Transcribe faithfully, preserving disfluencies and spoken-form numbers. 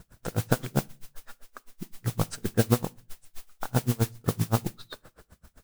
trattarla lo más cercano a nuestro mouse.